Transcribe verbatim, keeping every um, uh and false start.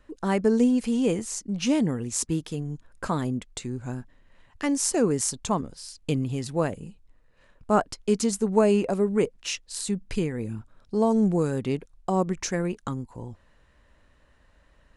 I believe he is, generally speaking, kind to her, and so is Sir Thomas, in his way. But it is the way of a rich, superior, long-worded, arbitrary uncle.